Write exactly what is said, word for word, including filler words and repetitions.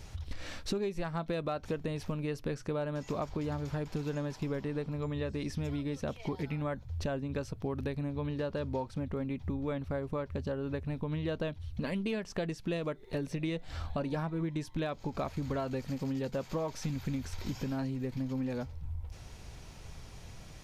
So guys यहाँ पे अब बात करते हैं इस फ़ोन के स्पेक्स के बारे में। तो आपको यहाँ पे फाइव थाउजेंड एम एच की बैटरी देखने को मिल जाती है। इसमें भी गाइस आपको एटीन वाट चार्जिंग का सपोर्ट देखने को मिल जाता है। बॉक्स में ट्वेंटी टू पॉइंट फाइव वाट का चार्जर देखने को मिल जाता है। नाइंटी हर्ट्ज का डिस्प्ले है बट एलसीडी है, और यहाँ पे भी डिस्प्ले आपको काफ़ी बड़ा देखने को मिल जाता है। प्रॉक्स इन्फिनिक्स इतना ही देखने को मिलेगा।